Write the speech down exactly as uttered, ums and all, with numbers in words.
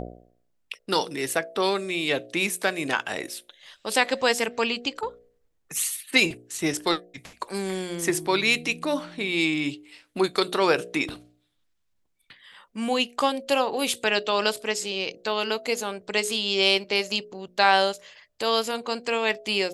No, ni es actor, ni artista, ni nada de eso. O sea que puede ser político. Sí, sí es político. Sí es Mm, político y muy controvertido. muy contro, uy, pero todos los presi- todo lo que son presidentes, diputados, todos son controvertidos.